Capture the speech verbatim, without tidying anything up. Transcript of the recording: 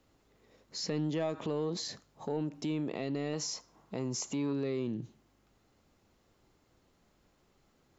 Senja Close, Home Team N S, and Still Lane.